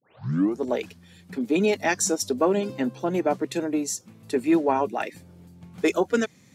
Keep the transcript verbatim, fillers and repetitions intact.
the lake, convenient access to boating, and plenty of opportunities to view wildlife. They open the